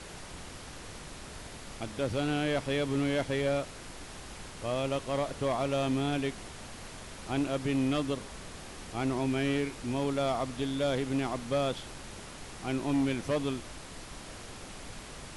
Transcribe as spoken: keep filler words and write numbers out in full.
حدثنا يحيى بن يحيى قال قرأت على مالك عن أبي النضر عن عمير مولى عبد الله بن عباس عن أم الفضل